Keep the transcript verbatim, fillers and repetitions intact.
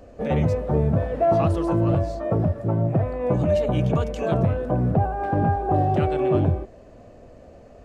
Parents, खासतौर से fathers, वो हमेशा एक ही बात क्यों करते हैं? क्या करने वाले?